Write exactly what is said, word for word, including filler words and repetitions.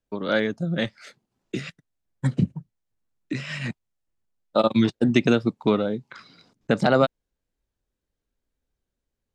ايوه تمام. اه مش قد كده في الكورة، ايوه. طب تعالى بقى.